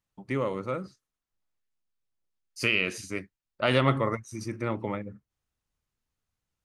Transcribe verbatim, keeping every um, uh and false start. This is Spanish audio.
Activa, güey, ¿sabes? Sí, sí, sí. Ah, ya me acordé, sí, sí, tiene comedia.